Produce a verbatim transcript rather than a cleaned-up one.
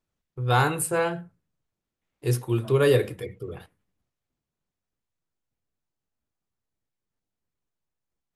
Danza, escultura y arquitectura.